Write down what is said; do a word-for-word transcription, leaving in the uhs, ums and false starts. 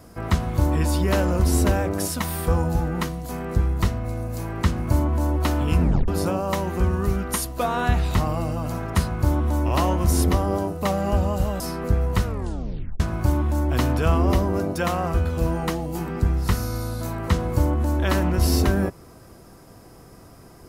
His yellow saxophone, he knows all the roots by heart, all the small bars and all the dark holes and the